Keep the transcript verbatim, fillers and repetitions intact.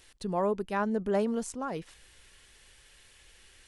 Tomorrow began the blameless life.